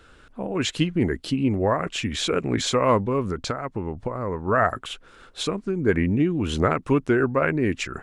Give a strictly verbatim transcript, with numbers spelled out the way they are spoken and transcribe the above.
Always keeping a keen watch, he suddenly saw above the top of a pile of rocks something that he knew was not put there by nature.